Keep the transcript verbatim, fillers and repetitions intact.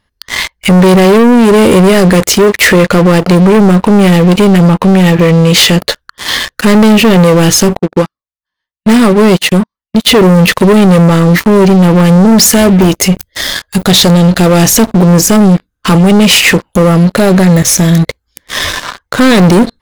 Embeera y'obwire eri ahagati y'obucweka bwa diguri makumi abiri na makumi abiri n'eshatu kandi enjura neebaasa kugwa. Nahabwekyo nikirungi kuba oine manvuuri na bwanyima omu sabiiti akashana nikabaasa kugumizamu hamwe n'eshushu orwa mukaaga na sande. Kandi